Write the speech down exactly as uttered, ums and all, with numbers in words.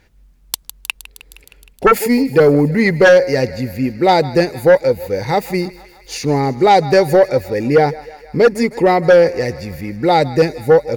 Kofi ɖe wòɖoe be yeadzi vi blaade-vɔ-eve hafi srɔ̃a blaade-vɔ-evelia medi kura be yeadzi vi blaade-vɔ-etɔ̃lia.